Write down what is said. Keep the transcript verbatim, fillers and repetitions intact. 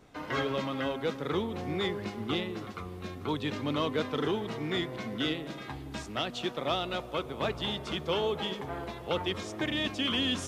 Было много трудных дней, будет много трудных дней. Значит, рано подводить итоги. Вот и встретились